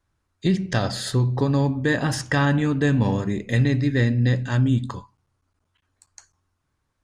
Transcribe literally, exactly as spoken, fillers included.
Il Tasso conobbe Ascanio de' Mori e ne divenne amico.